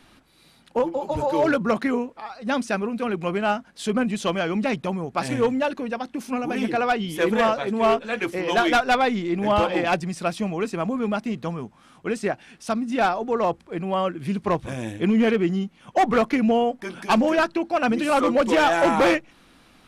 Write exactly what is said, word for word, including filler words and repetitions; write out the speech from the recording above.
Oh, oh, oh, oh, le bloqué, oh, Yam Sameroun, on le bloqué là, semaine du sommet, on y tombe, parce que on y a que pas tout fond là-bas, il y a là-bas, et noir, là-bas, et noir, et administration, c'est ma mauvais matin, il tombe, on c'est samedi à Obolop, et noir, ville propre, et nous y allons venir, au bloqué, mon, à Moyato, qu'on a mis dans le mondial, au B.